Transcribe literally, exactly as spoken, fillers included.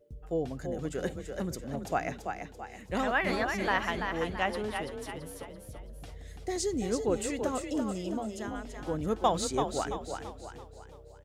坡，我们可能会觉得，哎、欸，他们怎么那么快啊？快啊！快啊！然后台湾人要是来韩国，应该就会觉得惊悚。但是你如果去到印尼孟加拉国，你会爆血管。